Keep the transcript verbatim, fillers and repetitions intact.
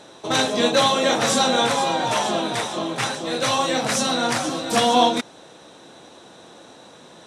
گدای حسنم گدای حسنم تا